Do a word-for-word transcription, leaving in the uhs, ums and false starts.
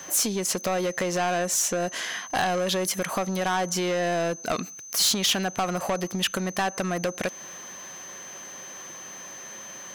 Це той, який зараз лежить в Верховній Раді, точніше, напевно, ходить між комітетами і допрацює.